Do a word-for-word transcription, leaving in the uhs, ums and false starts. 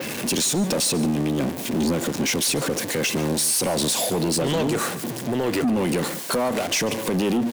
интересует, особенно меня. Не знаю, как насчет всех, это, конечно, сразу сходу за многих, многих, многих. Как, да. черт подери,